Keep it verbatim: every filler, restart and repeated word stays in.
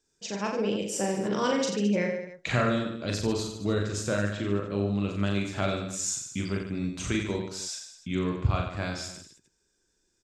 Thanks for having me. It's um, an honour to be here. Caroline, I suppose where to start, you're a woman of many talents. You've written three books, your podcast